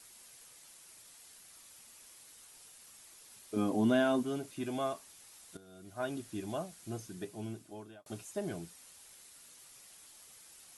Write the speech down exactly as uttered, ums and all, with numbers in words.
Ee, onay aldığın firma e, hangi firma? Nasıl? Be- Onun orada yapmak istemiyor musun?